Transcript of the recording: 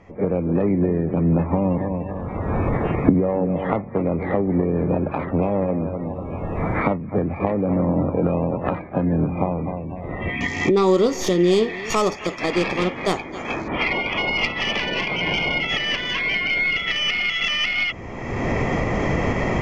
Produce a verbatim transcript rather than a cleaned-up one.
در الليل والنهار يا محول الحول والأحوال حول حالنا إلى أحسن الحال. Navruz және халықтық әдет-ғұрыптар.